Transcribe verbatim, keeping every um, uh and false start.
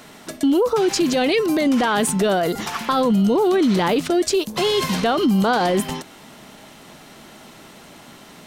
ମୁଁ ହଉଛି ଜଣେ ବିନ୍ଦାସ गर्ल ଆଉ ମୋ ଲାଇଫ ହଉଛି एकदम मस्त।